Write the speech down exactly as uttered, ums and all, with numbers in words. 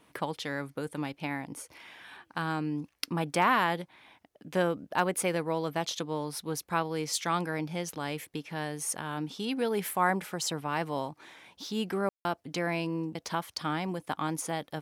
culture of both of my parents. Um, my dad, the I would say the role of vegetables was probably stronger in his life because um, he really farmed for survival. He grew up during a tough time with the onset of